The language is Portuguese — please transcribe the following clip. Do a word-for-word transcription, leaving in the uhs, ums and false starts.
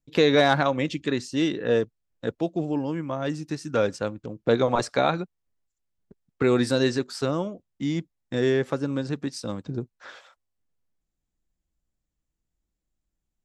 quer ganhar realmente e crescer, é, é pouco volume, mais intensidade, sabe? Então, pega mais carga, priorizando a execução e é, fazendo menos repetição, entendeu?